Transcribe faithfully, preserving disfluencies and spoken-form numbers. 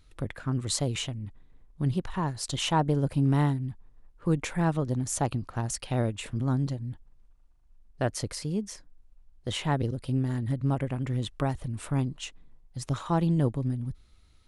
whispered conversation when he passed a shabby-looking man who had travelled in a second-class carriage from London. "That succeeds?" the shabby-looking man had muttered under his breath in French, as the haughty nobleman with